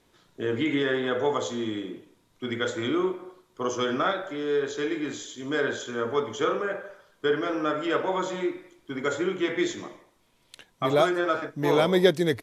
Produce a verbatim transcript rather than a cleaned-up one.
Ε, βγήκε η απόφαση του δικαστηρίου προσωρινά και σε λίγες ημέρες, από ό,τι ξέρουμε, περιμένουμε να βγει η απόφαση του δικαστηρίου και επίσημα. Μιλά... Αυτό είναι ένα θετικό... Μιλάμε για την